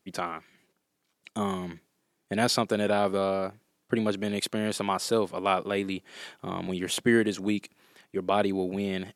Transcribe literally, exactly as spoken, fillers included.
time. Um, and that's something that I've uh, pretty much been experiencing myself a lot lately. Um, when your spirit is weak, your body will win